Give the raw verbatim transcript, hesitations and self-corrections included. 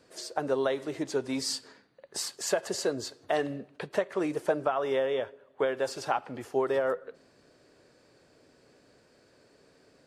and the livelihoods of these citizens, in particularly the Finn Valley area where this has happened before. They are